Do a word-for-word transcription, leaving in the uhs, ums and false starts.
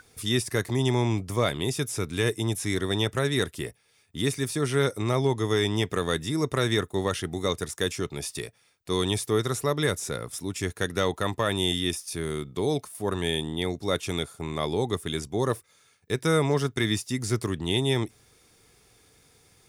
Есть как минимум два месяца для инициирования проверки. Если все же налоговая не проводила проверку вашей бухгалтерской отчетности, то не стоит расслабляться. В случаях, когда у компании есть долг в форме неуплаченных налогов или сборов, это может привести к затруднениям